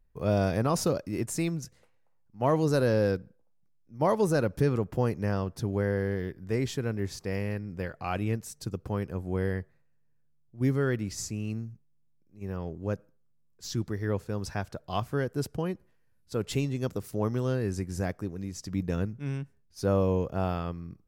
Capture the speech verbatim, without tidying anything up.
Uh, and also, it seems Marvel's at a Marvel's at a pivotal point now to where they should understand their audience to the point of where we've already seen, you know, what superhero films have to offer at this point. So changing up the formula is exactly what needs to be done. Mm-hmm. So um,